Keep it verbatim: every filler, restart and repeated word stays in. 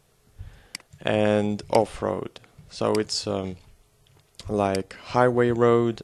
and off-road. So it's um, like highway road